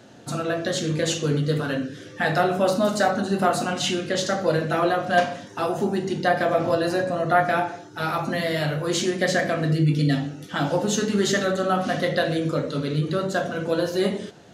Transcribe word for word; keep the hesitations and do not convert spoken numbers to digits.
Personal একটা sure cash করে নিতে পারেন। হ্যাঁ, তাহলে প্রশ্ন হচ্ছে আপনি যদি পার্সোনাল শিওর ক্যাশটা করেন তাহলে আপনার উপবৃত্তির টাকা বা কলেজের কোনো টাকা আপনার ওই শিওর ক্যাশ অ্যাকাউন্টে দিবে কিনা। হ্যাঁ, অবশ্যই দিবে, সেটার জন্য আপনাকে একটা লিঙ্ক করতে হবে। লিঙ্কটা হচ্ছে আপনার কলেজে